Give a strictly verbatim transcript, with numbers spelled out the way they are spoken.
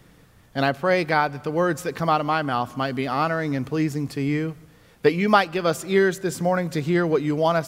And I pray, God, that the words that come out of my mouth might be honoring and pleasing to you, that you might give us ears this morning to hear what you want us